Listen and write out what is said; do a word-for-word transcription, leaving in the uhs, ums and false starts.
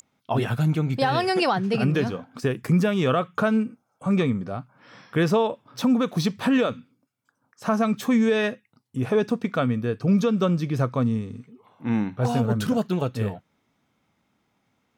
어, 야간 경기 야간 경기 안 되겠네요. 안 되죠. 그래서 굉장히 열악한 환경입니다. 그래서 천구백구십팔 년 사상 초유의 이 해외 토픽감인데 동전 던지기 사건이 음. 발생을 아, 합니다. 들어봤던 것 같아요. 네.